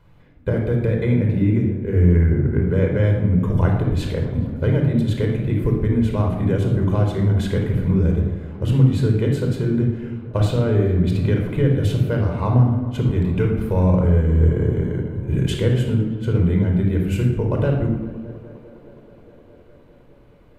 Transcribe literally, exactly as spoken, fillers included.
Der, der, der aner de ikke, øh, hvad, hvad er den korrekte beskatning. Ringer de ind til skat, kan de ikke få et bindende svar, fordi det er så bureaukratisk, at engang skat kan finde ud af det. Og så må de sidde og gætte sig til det, og så øh, hvis de gætter forkert, ja, så falder hammeren, så bliver de dømt for øh, skattesnyd, selvom det ikke engang det, de har forsøgt på. Og der er